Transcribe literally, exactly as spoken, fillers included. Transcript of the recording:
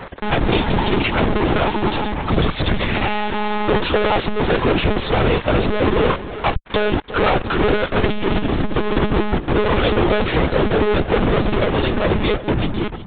Прекрасно закончим с вами разговор о том, как в этой борьбе победить.